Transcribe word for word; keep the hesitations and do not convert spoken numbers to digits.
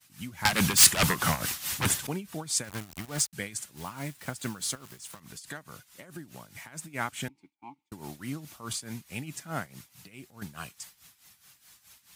you had a Discover card. With twenty-four seven U S-based live customer service from Discover, everyone has the option to talk to a real person anytime, day or night.